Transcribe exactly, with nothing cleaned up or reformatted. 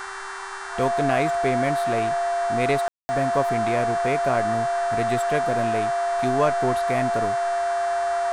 Tokenized payments ਲਈ ਮੇਰੇ state bank of India RuPay card ਨੂੰ ਰਜਿਸਟਰ ਕਰਨ ਲਈ ਕਿਊ ਆਰ ਕੋਡ ਸਕੈਨ ਕਰੋ।